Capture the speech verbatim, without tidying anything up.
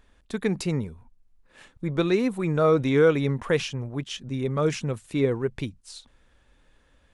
To continue, we believe we know the early impression which the emotion of fear repeats.